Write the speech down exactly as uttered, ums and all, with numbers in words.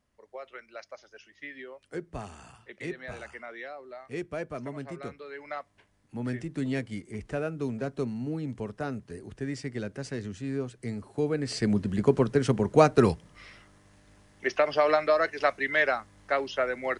por cuatro en las tasas de suicidio. ¡Epa! Epidemia epa. de la que nadie habla. ¡Epa, epa! Estamos momentito. hablando de una... Momentito, sí. Iñaki, está dando un dato muy importante. Usted dice que la tasa de suicidios en jóvenes se multiplicó por tres o por cuatro. Estamos hablando ahora que es la primera causa de muerte